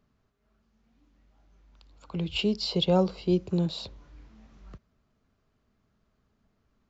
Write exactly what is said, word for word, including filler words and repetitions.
включить сериал фитнес